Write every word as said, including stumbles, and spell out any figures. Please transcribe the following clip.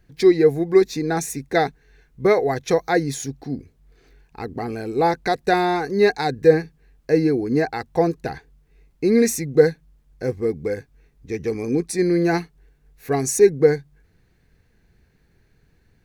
tso yevublotsi na Sika be wòatsɔ ayi suku. Agbalẽ la katã nye ade eye wònye akɔnta, Inglisigbe, Eʋegbe, Dzɔdzɔmeŋutinunya, Fransegbe